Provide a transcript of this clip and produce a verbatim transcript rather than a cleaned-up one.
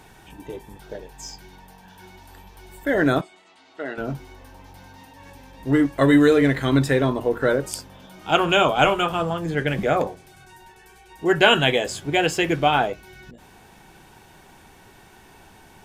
and taking credits. Fair enough. Fair enough. We, are we really going to commentate on the whole credits? I don't know. I don't know how long these are going to go. We're done, I guess. We got to say goodbye.